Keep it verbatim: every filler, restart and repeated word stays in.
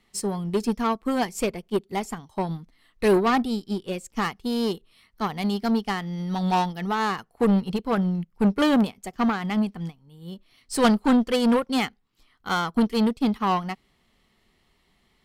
กระทรวงดิจิทัลเพื่อเศรษฐกิจและสังคมหรือว่า ดี อี เอส ค่ะที่ก่อนหน้านี้ก็มีการมองๆกันว่าคุณอิทธิพลคุณปลื้มเนี่ยจะเข้ามานั่งในตำแหน่งนี้ส่วนคุณตรีนุชเนี่ยคุณตรีนุชเทียนทองนะ